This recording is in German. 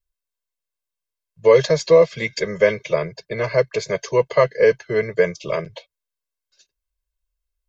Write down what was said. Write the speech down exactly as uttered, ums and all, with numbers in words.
Woltersdorf liegt im Wendland innerhalb des Naturpark Elbhöhen-Wendland.